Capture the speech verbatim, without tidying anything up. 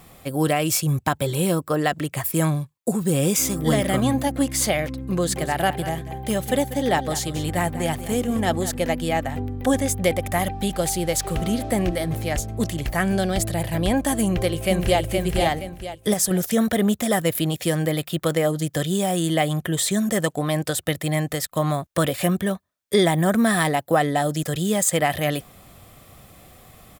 Segura y sin papeleo con la aplicación V S Welcome. La herramienta Quick Search, búsqueda rápida, te ofrece la posibilidad de hacer una búsqueda guiada. Puedes detectar picos y descubrir tendencias utilizando nuestra herramienta de inteligencia artificial. La solución permite la definición del equipo de auditoría y la inclusión de documentos pertinentes como, por ejemplo, la norma a la cual la auditoría será realizada.